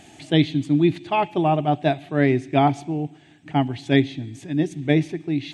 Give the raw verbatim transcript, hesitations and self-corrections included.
conversations. And we've talked a lot about that phrase, gospel conversations. And it's basically